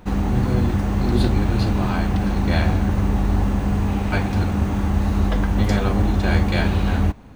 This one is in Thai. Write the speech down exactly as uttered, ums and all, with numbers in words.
ไม่ค่อยรู้สึกไม่ค่อยสบายแกไปเถอะยังไงเราก็ดีใจแกนะ